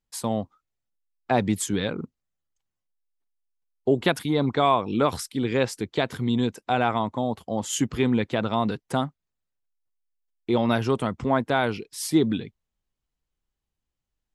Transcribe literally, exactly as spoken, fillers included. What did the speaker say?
façon habituelle. Au quatrième quart, lorsqu'il reste quatre minutes à la rencontre, on supprime le cadran de temps et on ajoute un pointage cible